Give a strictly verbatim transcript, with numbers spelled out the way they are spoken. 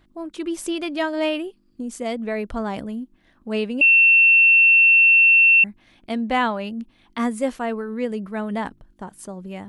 "Won't you be seated, young lady?" he said very politely, waving his and bowing as if I were really grown up, thought Sylvia.